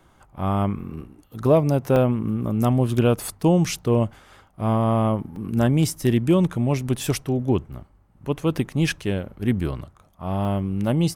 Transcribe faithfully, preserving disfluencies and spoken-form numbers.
А главное это, на мой взгляд, в том, что а, на месте ребенка может быть все что угодно. Вот в этой книжке ребенок, а на месте